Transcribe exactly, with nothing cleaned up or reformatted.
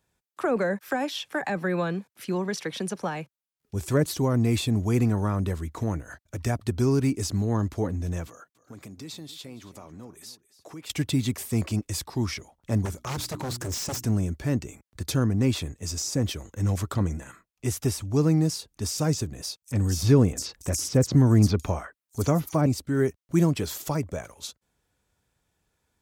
Kroger, fresh for everyone. Fuel restrictions apply. With threats to our nation waiting around every corner, adaptability is more important than ever. When conditions change without notice, quick strategic thinking is crucial. And with obstacles consistently impending, determination is essential in overcoming them. It's this willingness, decisiveness, and resilience that sets Marines apart. With our fighting spirit, we don't just fight battles.